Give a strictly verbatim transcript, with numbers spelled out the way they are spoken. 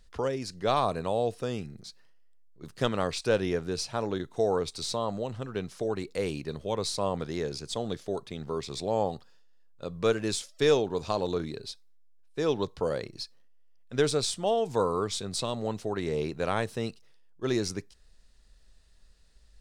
praise God in all things. We've come in our study of this Hallelujah Chorus to Psalm one forty-eight, and what a psalm it is. It's only fourteen verses long, uh, but it is filled with hallelujahs, filled with praise. And there's a small verse in Psalm one forty-eight that I think really is the